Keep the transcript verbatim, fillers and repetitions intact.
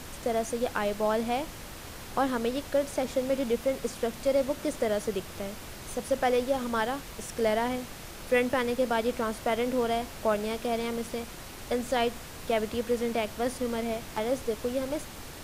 इस तरह से ये आई बॉल है और हमें ये कट सेक्शन में जो डिफरेंट स्ट्रक्चर है वो किस तरह से दिखता है। सबसे पहले ये हमारा स्क्लेरा है, फ्रंट पे आने के बाद ये ट्रांसपेरेंट हो रहा है, कॉर्निया कह रहे हैं हम इसे। Inside cavity present aqueous humour है। अरेस देखो ये हमें